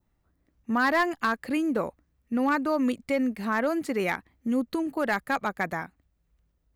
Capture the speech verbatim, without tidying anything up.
ᱢᱟᱨᱟᱝ ᱟᱠᱷᱨᱤᱧ ᱫᱚ ᱱᱚᱣᱟ ᱫᱚ ᱢᱤᱫᱴᱟᱝ ᱜᱷᱟᱨᱚᱸᱡᱽ ᱨᱮᱭᱟᱜ ᱧᱩᱛᱩᱢ ᱠᱚ ᱨᱟᱠᱟᱵ ᱟᱠᱟᱫᱟ ᱾